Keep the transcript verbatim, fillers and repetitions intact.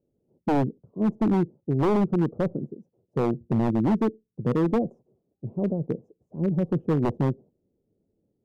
is constantly learning from your preferences. So the more you use it, the better it gets. And how about this? Side Hustle Show listeners,